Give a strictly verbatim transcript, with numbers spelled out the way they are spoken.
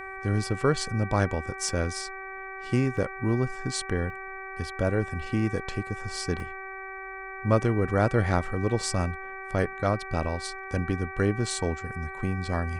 There is a verse in the Bible that says, "He that ruleth his spirit is better than he that taketh a city." Mother would rather have her little son fight God's battles than be the bravest soldier in the Queen's army.